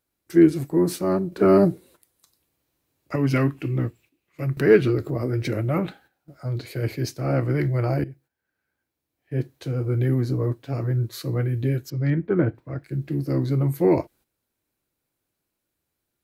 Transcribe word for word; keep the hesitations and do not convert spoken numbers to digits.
trees, of course, and uh, I was out on the front page of the Carmarthen Journal, and everything when I hit uh, the news about having so many dates on the internet back in two thousand four.